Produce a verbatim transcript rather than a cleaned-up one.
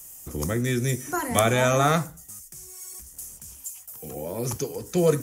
Fogom megnézni. Barella. Barella. Ó, az Tor